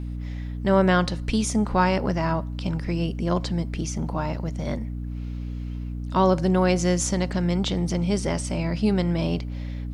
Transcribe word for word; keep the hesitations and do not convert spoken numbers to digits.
No amount of peace and quiet without can create the ultimate peace and quiet within. All of the noises Seneca mentions in his essay are human-made,